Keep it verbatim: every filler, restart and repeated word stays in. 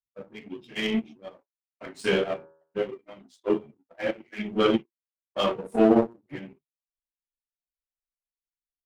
I think will change. Uh, like I said, I've never come and spoken to anybody uh, before, and